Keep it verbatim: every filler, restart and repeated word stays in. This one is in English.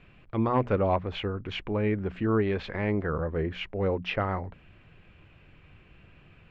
A mounted officer displayed the furious anger of a spoiled child.